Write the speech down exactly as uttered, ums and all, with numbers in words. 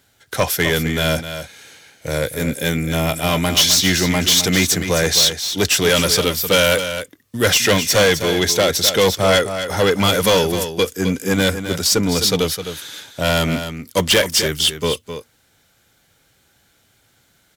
coffee, coffee and uh, uh, uh, in in uh, our Manchester usual Manchester meeting place, literally on a sort of uh, restaurant table. We started to scope out how it might evolve, but in in a with a similar sort of um, objectives, but.